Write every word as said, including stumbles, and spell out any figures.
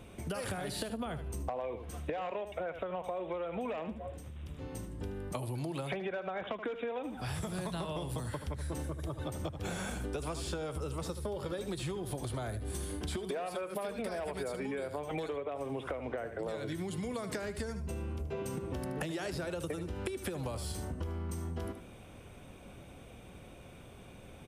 Dag Gijs, zeg het maar. Hallo. Ja, Rob, even nog over uh, Moelan. Over Moelan? Vind je dat nou echt zo'n kutfilm? Waar hebben we het nou over? dat, was, uh, dat was dat vorige week met Jules, volgens mij. Jules, ja, dat was niet een half jaar. Die uh, van zijn moeder wat anders moest komen kijken. Ja, die moest Moelan kijken. En jij zei dat het een piepfilm was.